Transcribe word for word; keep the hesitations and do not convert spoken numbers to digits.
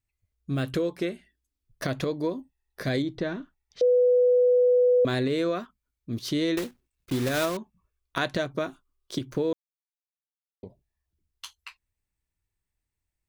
Matoke, katogo, kaita, malewa, mchele, pilao, atapa, kipo.